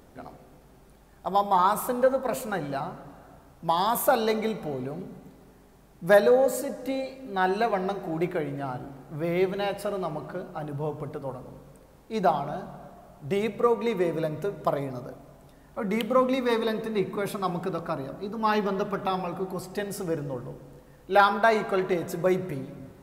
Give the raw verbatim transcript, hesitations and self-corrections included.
ഗണം. അപ്പോൾ മാസിൻ്റെത് പ്രശ്നമില്ല. മാസ് അല്ലെങ്കിൽ പോലും വെലോസിറ്റി നല്ലവണ്ണം കൂടിക്കഴിഞ്ഞാൽ വേവ് നേച്ചർ നമുക്ക് അനുഭവപ്പെട്ട് തുടങ്ങും. ഇതാണ് ഡി ബ്രോഗ്ലി വേവ് ലെങ്ത് പറയുന്നത്. അപ്പോൾ ഡി ബ്രോഗ്ലി വേവ് ലെങ്ത്തിൻ്റെ ഇക്വേഷൻ നമുക്കിതൊക്കെ അറിയാം. ഇതുമായി ബന്ധപ്പെട്ട നമ്മൾക്ക് ക്വസ്റ്റ്യൻസ് വരുന്നുള്ളൂ. Lambda equal to H by P